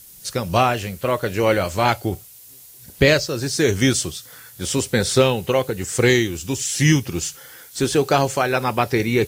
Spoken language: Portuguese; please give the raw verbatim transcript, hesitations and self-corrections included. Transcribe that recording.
escambagem, troca de óleo a vácuo, peças e serviços de suspensão, troca de freios, dos filtros. Se o seu carro falhar na bateria,